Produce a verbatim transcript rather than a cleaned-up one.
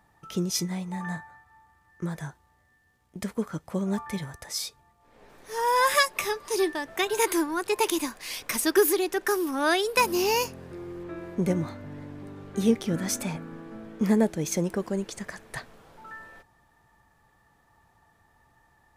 気にしないナナ。まだどこか怖がってる私。ああ、カップルばっかりだと思ってたけど家族連れとかも多いんだね。でも勇気を出してナナと一緒にここに来たかった。